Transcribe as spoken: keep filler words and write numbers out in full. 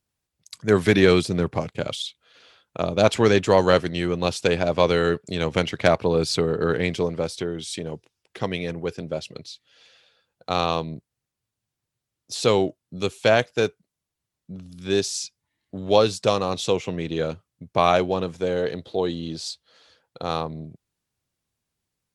their videos and their podcasts. Uh, that's where they draw revenue, unless they have other, you know, venture capitalists or, or angel investors, you know, coming in with investments. Um, so the fact that this was done on social media by one of their employees, um,